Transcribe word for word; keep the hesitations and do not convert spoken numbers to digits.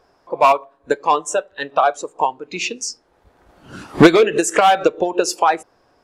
About the concept and types of competitions. We're going to describe the Porter's five